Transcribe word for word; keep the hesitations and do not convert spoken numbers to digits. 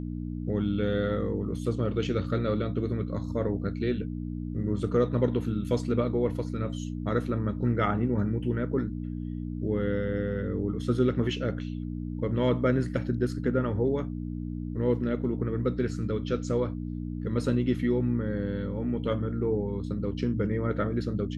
وال... والاستاذ ما يرضاش يدخلنا، يقول لي انتوا جيتوا متاخر، وكانت ليله. وذكرياتنا برضو في الفصل بقى، جوه الفصل نفسه، عارف لما نكون جعانين وهنموت وناكل و... والاستاذ يقول لك مفيش اكل، كنا بنقعد بقى ننزل تحت الديسك كده انا وهو، ونقعد ناكل، وكنا بنبدل السندوتشات سوا. كان مثلا يجي في يوم آه، امه تعمل له سندوتشين بانيه وانا تعمل لي سندوتشين